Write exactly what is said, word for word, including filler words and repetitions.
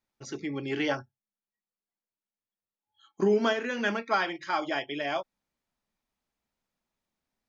หนังสือพิมพ์วันนี้หรือยังรู้ไหมเรื่องนั้นมันกลายเป็นข่าวใหญ่ไปแล้ว